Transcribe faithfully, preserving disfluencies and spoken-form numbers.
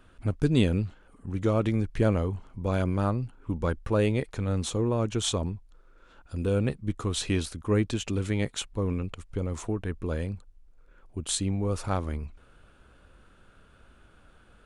An opinion regarding the piano by a man who by playing it can earn so large a sum, and earn it because he is the greatest living exponent of pianoforte playing, would seem worth having.